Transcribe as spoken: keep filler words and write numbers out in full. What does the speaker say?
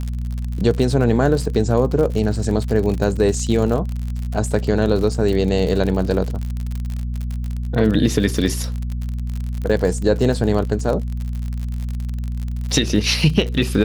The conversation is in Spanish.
Yo pienso un animal, usted piensa otro y nos hacemos preguntas de sí o no hasta que uno de los dos adivine el animal del otro. Ah, listo, listo, listo. Pero pues, ¿ya tienes su animal pensado? Sí, sí. Listo,